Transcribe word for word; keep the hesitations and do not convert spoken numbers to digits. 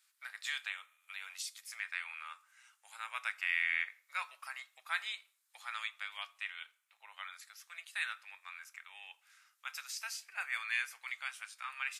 なんか絨毯のように敷き詰めたようなお花畑が丘に丘にお花をいっぱい植わってるところがあるんですけど、そこに行きたいなと思ったんですけど、まあ、ちょっと下調べをねそこに関してはちょっとあんまりし